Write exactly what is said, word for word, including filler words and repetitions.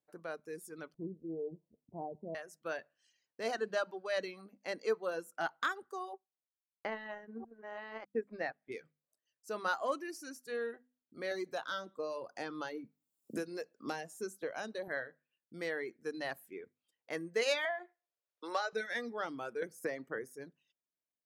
about this in a previous podcast, but they had a double wedding, and it was an uncle and his nephew. So my older sister married the uncle, and my the my sister under her married the nephew. And their mother and grandmother, same person,